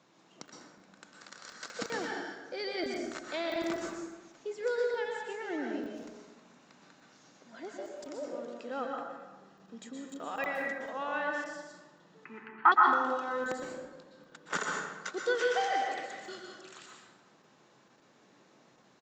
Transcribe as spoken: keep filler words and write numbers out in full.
Yeah, it is, and he's really kind of scaring me. What is it doing? Get up. I'm too tired, boss. Up Mars. What the heck?